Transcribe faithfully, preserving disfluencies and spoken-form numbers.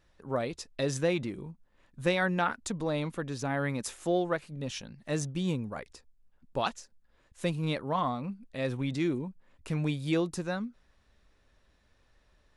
right, as they do, they are not to blame for desiring its full recognition as being right. But, thinking it wrong, as we do, can we yield to them?